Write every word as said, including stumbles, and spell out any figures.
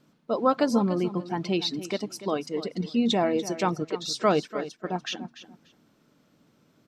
But workers on illegal plantations get exploited and huge areas of jungle get destroyed for its production.